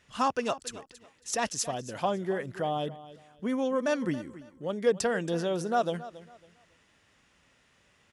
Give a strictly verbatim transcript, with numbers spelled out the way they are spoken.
hopping up to it, satisfied their hunger, and cried, "We will remember you. One good turn deserves another."